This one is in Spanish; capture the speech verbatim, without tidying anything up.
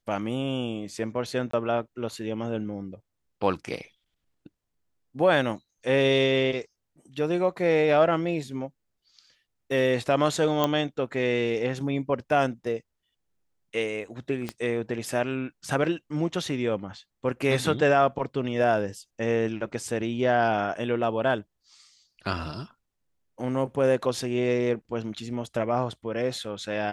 Para mí, cien por ciento hablar los idiomas del mundo. ¿Por qué? Bueno, eh, yo digo que ahora mismo eh, estamos en un momento que es muy importante eh, utili- eh, utilizar, saber muchos idiomas, porque eso Ujú. te da oportunidades en lo que sería en lo laboral. Ajá. Uno puede conseguir pues muchísimos trabajos por eso, o sea,